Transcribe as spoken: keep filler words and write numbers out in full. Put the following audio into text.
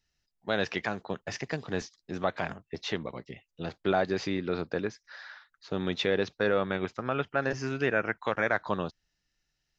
Bueno, es que Cancún, es que Cancún es, es bacano, es chimba, ¿para qué? Las playas y los hoteles son muy chéveres, pero me gustan más los planes esos de ir a recorrer, a conocer.